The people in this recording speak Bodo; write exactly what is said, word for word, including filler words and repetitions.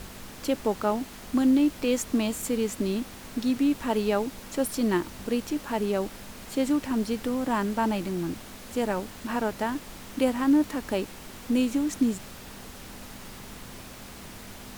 चेपकआव मोननै टेस्ट मैच सिरिजनि गिबि फारिआव सचिनआ ब्रैथि फारिआव सेजौ थामजिद' रान बानायदोंमोन, जेराव भारतआ देरहानो थाखाय नैजौ स्निजि